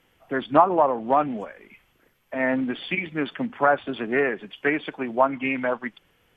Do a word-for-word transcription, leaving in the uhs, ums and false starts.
there's not a lot of runway, and the season is compressed as it is. It's basically one game every